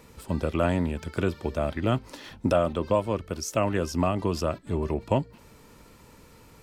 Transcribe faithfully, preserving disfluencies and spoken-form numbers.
Von der Leyen je takrat poudarila, da dogovor predstavlja zmago za Evropo,